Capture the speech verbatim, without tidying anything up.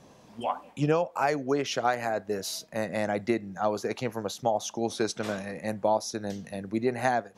Why? You know, I wish I had this, and, and I didn't. I was I came from a small school system in, in Boston, and, and we didn't have it.